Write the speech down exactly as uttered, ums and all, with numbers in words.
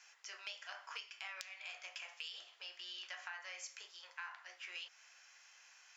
to make a quick errand at the cafe. Maybe the father is picking up a drink.